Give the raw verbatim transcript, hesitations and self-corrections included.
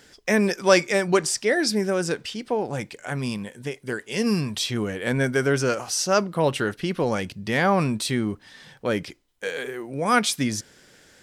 And like, and what scares me though is that people like, I mean, they, they're into it. And then there's a subculture of people like down to like uh, watch these